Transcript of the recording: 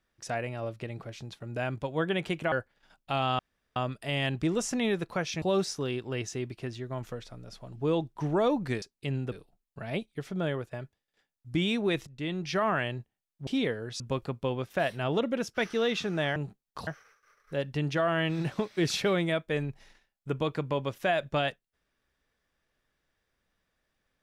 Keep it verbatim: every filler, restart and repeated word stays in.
exciting. I love getting questions from them. But we're going to kick it off uh, um, and be listening to the question closely, Lacey, because you're going first on this one. Will Grogu in the right? You're familiar with him. Be with Din Djarin here's the Book of Boba Fett. Now, a little bit of speculation there that Din Djarin is showing up in the Book of Boba Fett, but